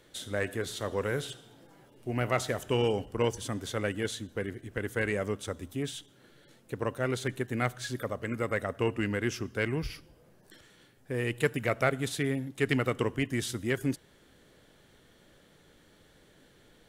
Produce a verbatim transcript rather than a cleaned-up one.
στις λαϊκές αγορές, που με βάση αυτό προώθησαν τις αλλαγές η περιφέρεια εδώ της Αττικής και προκάλεσε και την αύξηση κατά πενήντα τοις εκατό του ημερήσιου τέλους και την κατάργηση και τη μετατροπή της διεύθυνσης